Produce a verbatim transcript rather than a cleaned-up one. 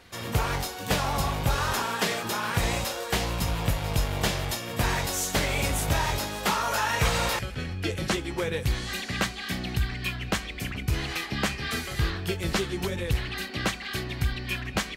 With it, getting jiggy with it.